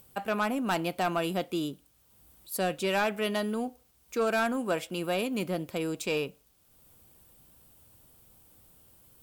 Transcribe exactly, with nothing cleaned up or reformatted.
આ પ્રમાણે માન્યતા મળી હતી. સર જેરાલ્ડ બ્રેનનનું ચોરાણું વર્ષની વયે નિધન થયું છે.